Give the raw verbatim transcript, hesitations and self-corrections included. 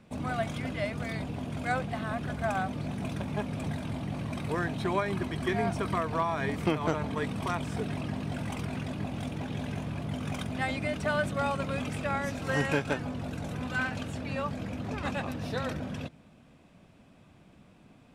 It's more like you, Dave. We're, we're out in the Hackercraft. We're enjoying the beginnings yeah. of our ride out on Lake Placid. Now you're going to tell us where all the movie stars live and all that spiel? Sure.